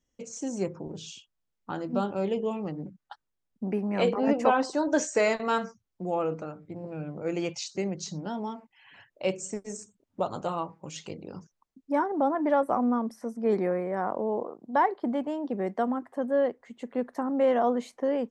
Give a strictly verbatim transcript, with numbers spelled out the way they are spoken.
etsiz yapılır. Hani ben öyle görmedim. Bilmiyorum. Bana Etli çok versiyon da sevmem bu arada. Bilmiyorum öyle yetiştiğim için mi ama etsiz bana daha hoş geliyor. Yani bana biraz anlamsız geliyor ya. O belki dediğin gibi damak tadı küçüklükten beri alıştığı